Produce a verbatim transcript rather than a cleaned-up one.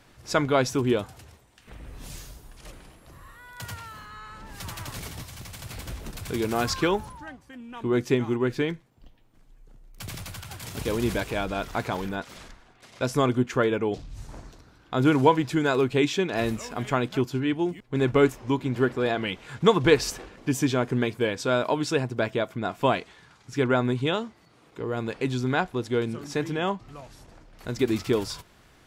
Some guy still here. There you go, nice kill. Good work, team, good work, team. Okay, we need to back out of that. I can't win that. That's not a good trade at all. I'm doing a one v two in that location, and I'm trying to kill two people when they're both looking directly at me. Not the best decision I can make there, so I obviously had to back out from that fight. Let's get around the here. Go around the edges of the map. Let's go in the center now. Let's get these kills.